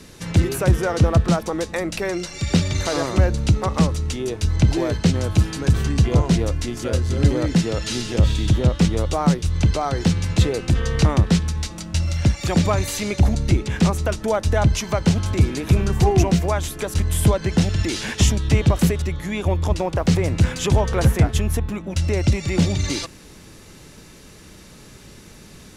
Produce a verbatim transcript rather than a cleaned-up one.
Midsizer est dans la place, Mohamed Henken, Khaled Ahmed, un un. Yeah, quoi de neuf, yo, yo, yo, yo, yo, yo, yo, Paris, Paris, check, un. Viens pas ici m'écouter, installe-toi à table, tu vas goûter. Les rimes le font que j'envoie jusqu'à ce que tu sois dégoûté. Shooté par cette aiguille rentrant dans ta veine. Je rock la scène, tu ne sais plus où t'es, t'es dérouté.